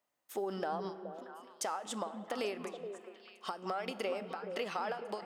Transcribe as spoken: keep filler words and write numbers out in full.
ಫೋನ್ನ ಚಾರ್ಜ್ ಮಾಡ್ತಲೇ ಇರಬೇಕು. ಹಾಗೆ ಮಾಡಿದರೆ ಬ್ಯಾಟ್ರಿ ಹಾಳಾಗ್ಬೋದು.